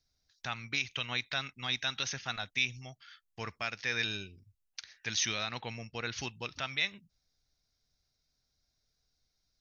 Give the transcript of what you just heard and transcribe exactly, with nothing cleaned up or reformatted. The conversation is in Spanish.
tan visto, no hay tan, no hay tanto ese fanatismo por parte del, del ciudadano común por el fútbol. También